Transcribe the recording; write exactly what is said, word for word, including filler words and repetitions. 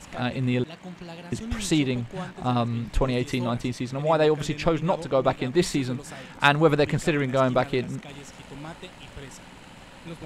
uh, in the preceding um, twenty eighteen nineteen season, and why they obviously chose not to go back in this season, and whether they're considering going back in.